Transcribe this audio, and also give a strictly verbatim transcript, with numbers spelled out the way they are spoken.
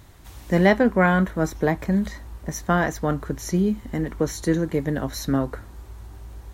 The level ground was blackened as far as one could see, and it was still given off smoke.